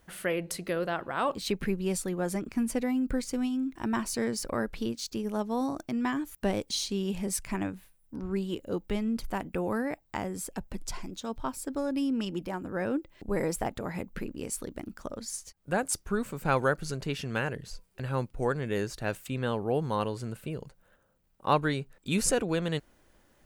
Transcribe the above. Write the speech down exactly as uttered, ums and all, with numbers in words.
afraid to go that route. She previously wasn't considering pursuing a master's or a PhD level in math, but she has kind of reopened that door as a potential possibility maybe down the road, whereas that door had previously been closed. That's proof of how representation matters and how important it is to have female role models in the field. Aubrey, you said women in